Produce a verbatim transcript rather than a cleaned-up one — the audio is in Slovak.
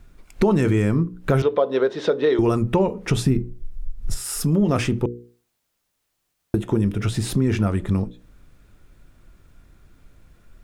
To neviem. Každopádne veci sa dejú. Len to, čo si smú naši po... to, čo si smieš navyknúť.